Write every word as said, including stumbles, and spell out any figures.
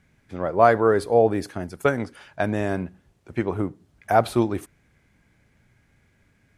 can write libraries, all these kinds of things. And then the people who absolutely